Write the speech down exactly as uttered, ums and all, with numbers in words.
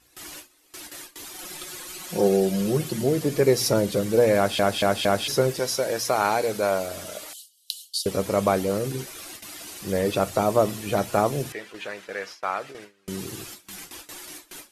Oh, muito, muito interessante, André. Acho, acho, acho, acho interessante essa, essa área da que você está trabalhando, né? Já estava já tava um tempo já interessado em